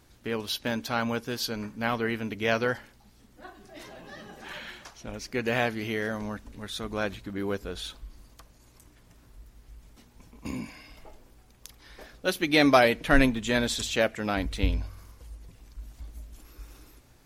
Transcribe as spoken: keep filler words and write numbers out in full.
be able to spend time with us, and now they're even together. So it's good to have you here, and we're we're so glad you could be with us. Let's begin by turning to Genesis chapter nineteen.